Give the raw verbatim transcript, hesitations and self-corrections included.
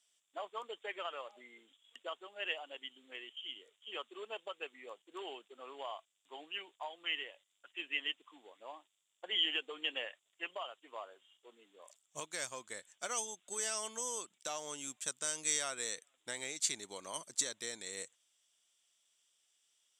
နောက်ဆုံးတစ်ချက်ကတော့ဒီကြောက်ဆုံးခဲ့တဲ့ N L D လူငယ်တွေရှိတယ်ရှိတော့သူတို့နဲ့ပတ်သက်ပြီးတော့သူတို့ကိုကျွန်တော်တို့ကဂုဏ်ပြုအောင်မေးတဲ့အစီအစဉ်လေးတစ်ခုပေါ့နော်အဲ့ဒီရည်ရွယ်သုံးချက်နဲ့ကျင်းပတာဖြစ်ပါတယ်ကိုနေကျော်ဟုတ်ကဲ့ဟုတ်ကဲ့အဲ့တော့ကိုရအောင်တို့တာဝန်ယူဖြတ်တန်းခဲ့ရတဲ့နိုင်ငံရေးအခြေအနေပေါ့နော်အကျက်တဲနဲ့